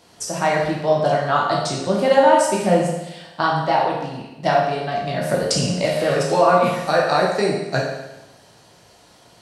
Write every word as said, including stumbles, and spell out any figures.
to hire people that are not a duplicate of us, because um, that would be that would be a nightmare for the team if there was. Well, I I, I think I,